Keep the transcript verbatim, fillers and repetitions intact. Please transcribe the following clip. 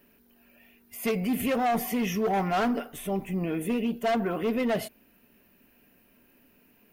Ses différents séjours en Inde sont une véritable révélation.